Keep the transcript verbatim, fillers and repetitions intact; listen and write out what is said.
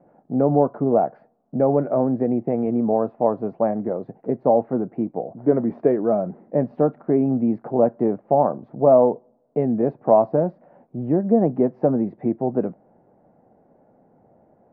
No more kulaks. No one owns anything anymore as far as this land goes. It's all for the people. It's going to be state-run. And starts creating these collective farms. Well, in this process, you're going to get some of these people that have